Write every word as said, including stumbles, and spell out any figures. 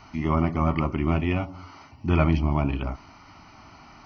y que van a acabar la primaria de la misma manera.